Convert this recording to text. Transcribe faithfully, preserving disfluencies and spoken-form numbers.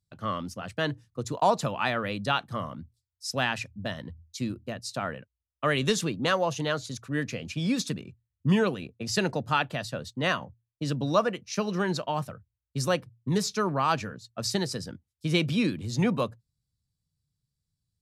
com slash Ben. Go to altoira.com slash Ben to get started. Alrighty, this week, Matt Walsh announced his career change. He used to be merely a cynical podcast host. Now, he's a beloved children's author. He's like Mister Rogers of cynicism. He debuted his new book,